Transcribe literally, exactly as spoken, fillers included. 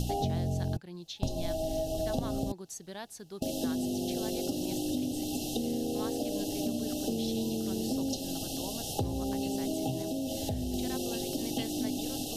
встречаются ограничения. В домах могут собираться до пятнадцати человек вместо тридцати. Маски внутри любых помещений, кроме собственного дома, снова обязательны. Вчера положительный тест на вирус